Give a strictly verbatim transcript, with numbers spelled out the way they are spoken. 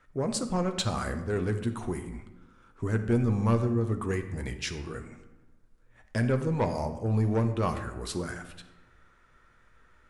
Once upon a time there lived a queen who had been the mother of a great many children, and of them all only one daughter was left.